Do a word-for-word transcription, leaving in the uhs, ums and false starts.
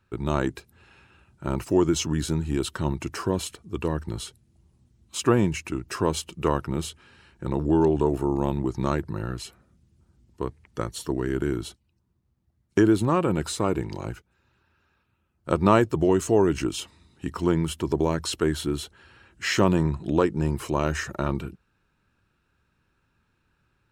at night, and for this reason he has come to trust the darkness. Strange to trust darkness in a world overrun with nightmares, but that's the way it is. It is not an exciting life. At night the boy forages. He clings to the black spaces, shunning lightning flash and